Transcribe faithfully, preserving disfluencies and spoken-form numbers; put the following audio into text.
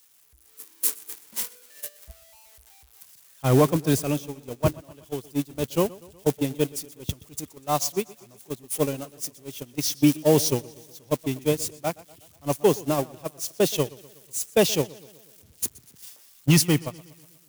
Hi, welcome to the Salon Show with your one and only host, D J Metro. Hope you enjoyed the situation critical last week, and of course, we're following up the situation this week also. So, hope you enjoyed. Sit back, and of course, now we have a special, special newspaper